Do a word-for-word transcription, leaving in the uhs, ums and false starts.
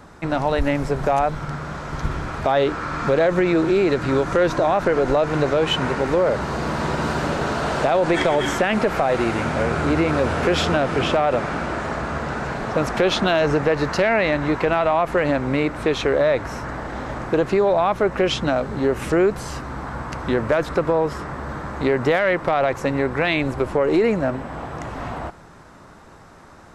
The holy names of God by whatever you eat, if you will first offer it with love and devotion to the Lord. That will be called sanctified eating, or eating of Krishna prasadam. Since Krishna is a vegetarian, you cannot offer him meat, fish, or eggs. But if you will offer Krishna your fruits, your vegetables, your dairy products, and your grains before eating them,